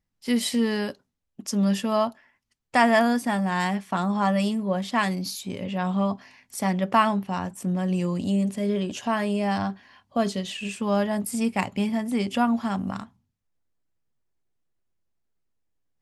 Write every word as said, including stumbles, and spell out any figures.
就是怎么说，大家都想来繁华的英国上学，然后想着办法怎么留英，在这里创业啊，或者是说让自己改变一下自己状况吧。